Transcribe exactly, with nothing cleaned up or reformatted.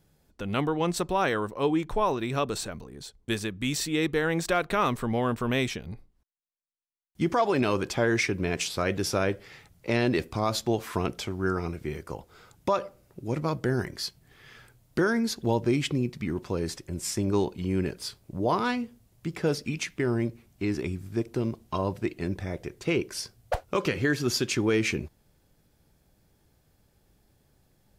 the number one supplier of O E quality hub assemblies. Visit B C A bearings dot com for more information. You probably know that tires should match side to side and, if possible, front to rear on a vehicle. But what about bearings? Bearings, well, they need to be replaced in single units. Why? Because each bearing is a victim of the impact it takes. Okay, here's the situation.